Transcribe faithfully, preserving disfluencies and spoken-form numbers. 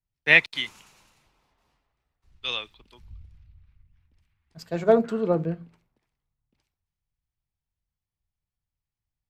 Tem aqui. Olha lá, eu tô... Os caras jogaram tudo lá, B.